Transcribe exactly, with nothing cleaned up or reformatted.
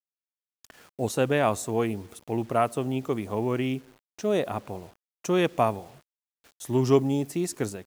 O sebe a svojim spolupracovníkovi hovorí, čo je Apolo, čo je Pavol. Služobníci skrze